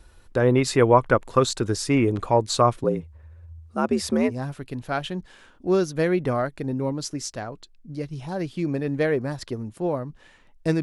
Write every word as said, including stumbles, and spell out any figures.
Dionysia walked up close to the sea and called softly, "Labismene." The African fashion was very dark and enormously stout, yet he had a human and very masculine form,